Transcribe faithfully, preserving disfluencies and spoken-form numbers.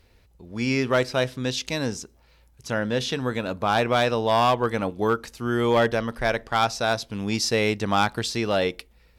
We, Right to Life in Michigan, is it's our mission. We're going to abide by the law. We're going to work through our democratic process. When we say democracy, like